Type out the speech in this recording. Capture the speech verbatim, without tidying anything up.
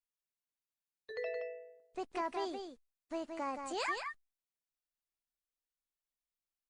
Pika-pika, Pikachu?